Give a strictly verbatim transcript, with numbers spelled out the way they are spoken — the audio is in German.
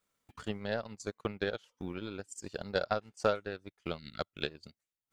Die Primär- und Sekundärspule lässt sich an der Anzahl der Wicklungen ablesen.